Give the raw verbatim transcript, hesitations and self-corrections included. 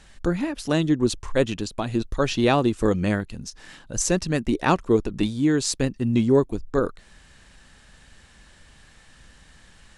Perhaps Lanyard was prejudiced by his partiality for Americans, a sentiment the outgrowth of the years spent in New York with Burke.